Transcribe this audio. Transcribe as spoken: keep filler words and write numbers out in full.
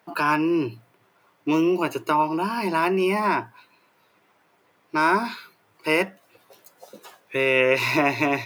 กัน มึงกว่าจะจองได้ร้านเนี้ยนะเพชร เพ